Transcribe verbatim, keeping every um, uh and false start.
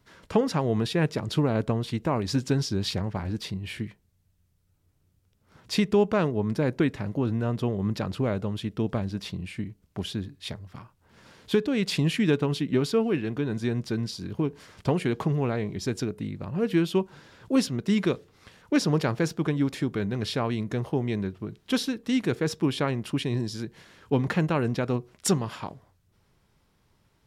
通常我们现在讲出来的东西到底是真实的想法还是情绪？其实多半我们在对谈过程当中，我们讲出来的东西多半是情绪，不是想法。所以对于情绪的东西，有时候会人跟人之间争执，或同学的困惑来源也是在这个地方。他会觉得说，为什么第一个，为什么讲 Facebook 跟 YouTube 的那个效应跟后面的，就是第一个 Facebook 效应出现的是我们看到人家都这么好，